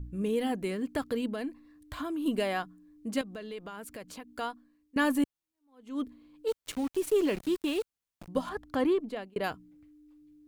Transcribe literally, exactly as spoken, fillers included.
मेरा दिल तकरीबन थम ही गया जब बल्लेबाज का छक्का नाज़रीन में मौजूद एक छोटी सी लड़की के बहुत करीब जा गिरा।